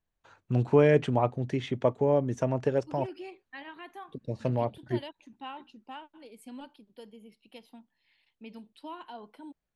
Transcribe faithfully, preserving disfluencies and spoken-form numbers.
Donc ouais, tu me racontais je sais pas quoi, mais ça m'intéresse pas OK, en fait, OK. Alors attends, ce que tu es en train de me depuis tout à raconter. l'heure, tu parles, tu parles et c'est moi qui te donne des explications. Mais donc toi, à aucun